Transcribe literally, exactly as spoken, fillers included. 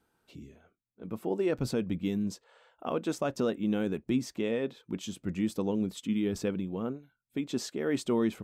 here. And before the episode begins, I would just like to let you know that Be Scared, which is produced along with Studio seventy-one, features scary stories from